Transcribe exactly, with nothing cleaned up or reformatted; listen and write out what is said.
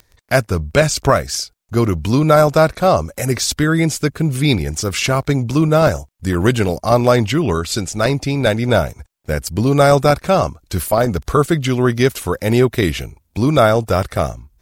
At the best price. Go to Blue Nile dot com and experience the convenience of shopping Blue Nile, the original online jeweler since nineteen ninety-nine. That's Blue Nile dot com to find the perfect jewelry gift for any occasion. Blue Nile dot com.